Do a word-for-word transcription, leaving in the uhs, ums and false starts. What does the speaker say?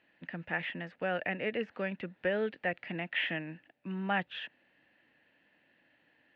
compassion as well. And it is going to build that connection much